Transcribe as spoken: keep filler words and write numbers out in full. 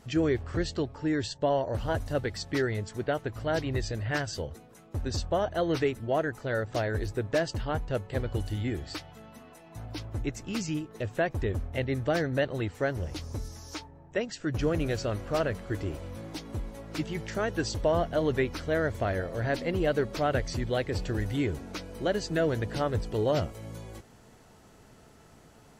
Enjoy a crystal clear spa or hot tub experience without the cloudiness and hassle. The Spa Elevate Water Clarifier is the best hot tub chemical to use. It's easy, effective, and environmentally friendly. Thanks for joining us on Product Critique. If you've tried the Spa Elevate Clarifier or have any other products you'd like us to review, let us know in the comments below.